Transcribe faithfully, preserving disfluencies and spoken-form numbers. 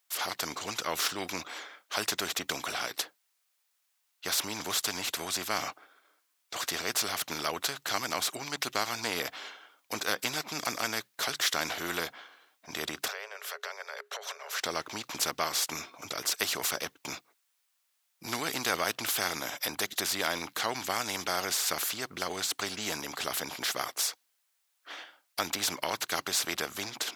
auf hartem Grund aufschlugen, hallte durch die Dunkelheit. Jasmin wusste nicht, wo sie war, doch die rätselhaften Laute kamen aus unmittelbarer Nähe und erinnerten an eine Kalksteinhöhle, in der die Tränen vergangener Epochen auf Stalagmiten zerbarsten und als Echo verebbten. Nur in der weiten Ferne entdeckte sie ein kaum wahrnehmbares saphirblaues Brillieren im klaffenden Schwarz. An diesem Ort gab es weder Wind